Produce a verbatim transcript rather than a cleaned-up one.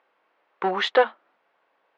Booster.